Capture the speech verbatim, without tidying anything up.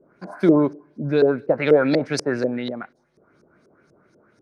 to the category of matrices in E M L.